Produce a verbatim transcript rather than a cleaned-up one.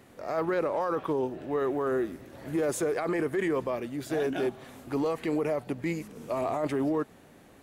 I read an article where, where you had said, I made a video about it. You said that Golovkin would have to beat uh, Andre Ward.